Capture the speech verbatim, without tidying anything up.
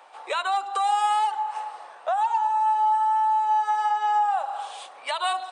Ya dokter! Ah! Ya dokter!